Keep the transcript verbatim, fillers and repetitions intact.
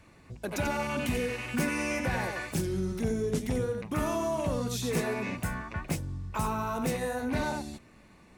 Don't give me that too good, good bullshit. I'm in a